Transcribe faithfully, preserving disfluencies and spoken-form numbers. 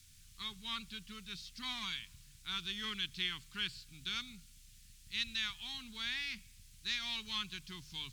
uh, wanted to destroy uh, the unity of Christendom. In their own way, they all wanted to fulfill